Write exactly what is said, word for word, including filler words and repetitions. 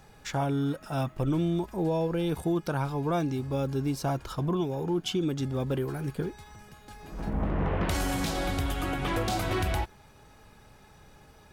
شال په نوم واورئ، خو تر هغه وړاندې به د دې ساعت خبرونه واورو چې مجید بابر وړاندې کوي.